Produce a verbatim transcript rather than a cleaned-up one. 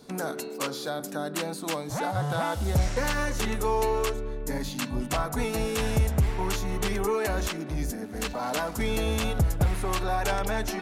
Nah, for shot again, so one shot again. There she goes, there she goes, my queen. Oh, she be royal, she deserve a ball queen. I'm so glad I met you.